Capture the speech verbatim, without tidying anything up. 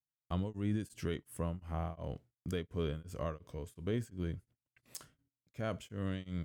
I'm going to read it straight from how they put it in this article. So basically, capturing